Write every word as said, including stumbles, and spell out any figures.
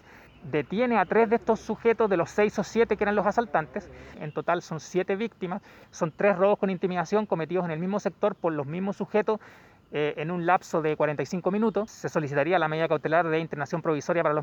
Detiene a tres de estos sujetos, de los seis o siete que eran los asaltantes. En total son siete víctimas. Son tres robos con intimidación cometidos en el mismo sector por los mismos sujetos eh, en un lapso de cuarenta y cinco minutos. Se solicitaría la medida cautelar de internación provisoria para los